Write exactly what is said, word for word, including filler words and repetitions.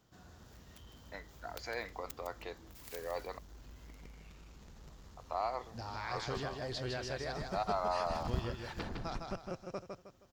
En, o sea, en cuanto a que te vayan a matar. No, eso ya, eso ya sería.